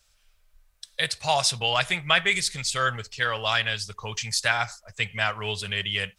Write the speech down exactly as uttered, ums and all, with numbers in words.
It's possible. I think my biggest concern with Carolina is the coaching staff. I think Matt Rule's an idiot.